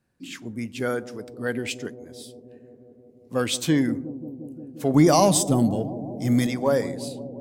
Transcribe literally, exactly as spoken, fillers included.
each will be judged with greater strictness. Verse two, for we all stumble in many ways.